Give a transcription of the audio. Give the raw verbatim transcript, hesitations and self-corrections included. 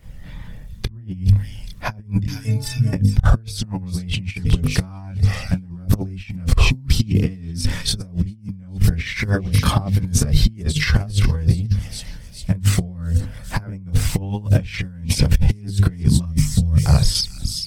Three, having the intimate personal relationship with God and the revelation of who He is, so that we know for sure with confidence that He is trustworthy. And four, having the full assurance of His great love for us.